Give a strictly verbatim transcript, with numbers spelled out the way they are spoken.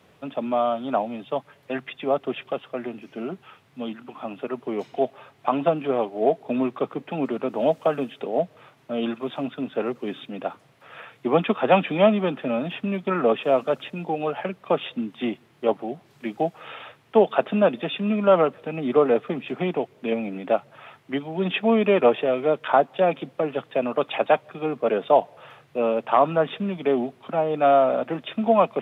전망이 나오면서 엘피지와 도시가스 관련주들 뭐 일부 강세를 보였고 방산주하고 곡물가 급등 우려로 농업 관련주도 일부 상승세를 보였습니다. 이번 주 가장 중요한 이벤트는 십육 일 러시아가 침공을 할 것인지 여부, 그리고 또 같은 날이죠. 십육 일 날 발표되는 일월 에프오엠씨 회의록 내용입니다. 미국은 십오 일에 러시아가 가짜 깃발 작전으로 자작극을 벌여서 다음 날 십육 일에 우크라이나를 침공할 것